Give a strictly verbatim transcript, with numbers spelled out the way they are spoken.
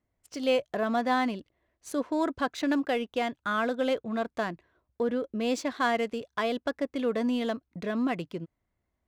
റ്റിലെ റമദാനിൽ സുഹൂർ ഭക്ഷണം കഴിക്കാൻ ആളുകളെ ഉണർത്താൻ ഒരു മേശഹാരതി അയൽപക്കത്തിലുടനീളം ഡ്രം അടിക്കുന്നു.